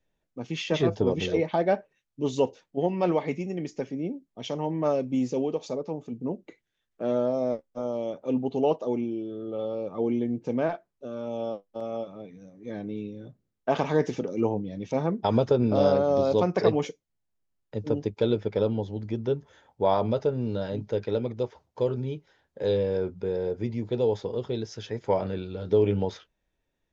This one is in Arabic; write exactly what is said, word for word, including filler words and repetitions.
مفيش مفيش شغف، انتباه ومفيش اي بالظبط. حاجه. بالظبط، وهم الوحيدين اللي مستفيدين عشان هم بيزودوا حساباتهم في البنوك. آه، آه، البطولات او ال- او الانتماء، آه، آه، يعني اخر حاجه تفرق لهم، يعني فاهم. عامة آه، آه، فانت بالظبط، كمش انت م- بتتكلم في كلام مظبوط جدا. وعامة م- انت كلامك ده فكرني آه، بفيديو كده وثائقي لسه شايفه عن الدوري المصري.